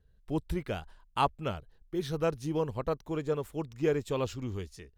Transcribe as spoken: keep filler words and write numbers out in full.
পত্রিকা, আপনার পেশাদার জীবন হঠাৎ করে যেন ফোর্থ গিয়ারে চলা শুরু হয়েছে